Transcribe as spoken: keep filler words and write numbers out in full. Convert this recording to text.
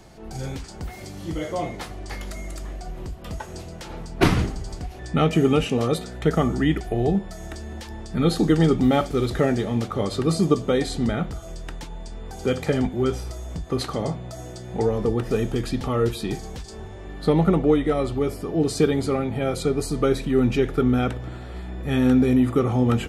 And then key back on. Now to you've initialized, click on Read All, and this will give me the map that is currently on the car. So this is the base map that came with this car, or rather with the Apex E-Power F C. So I'm not going to bore you guys with all the settings that are in here. So this is basically your injector map, and then you've got a whole bunch